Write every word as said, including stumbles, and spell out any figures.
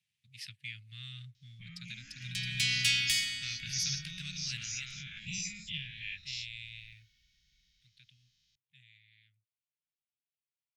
Sofía Ma, o etcétera, etcétera, etcétera. Ah, precisamente el tema como de la dieta. Eh, ponte tú, eh,